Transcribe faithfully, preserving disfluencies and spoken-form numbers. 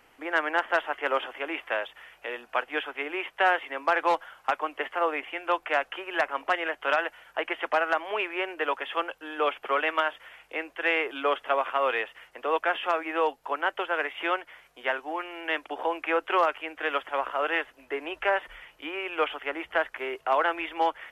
vienen amenazas hacia los socialistas. El Partido Socialista, sin embargo, ha contestado diciendo que aquí la campaña electoral hay que separarla muy bien de lo que son los problemas entre los trabajadores. En todo caso, ha habido conatos de agresión y algún empujón que otro aquí entre los trabajadores de Nicas y los socialistas, que ahora mismo